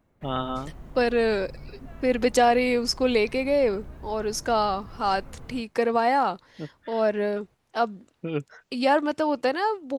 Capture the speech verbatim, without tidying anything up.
हाँ हाँ। पर फिर बेचारे उसको लेके गए और उसका हाथ ठीक करवाया। और अब यार मतलब होता है ना,